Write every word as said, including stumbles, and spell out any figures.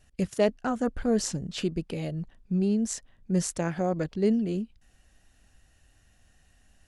If that other person, she began, means Mister Herbert Linley,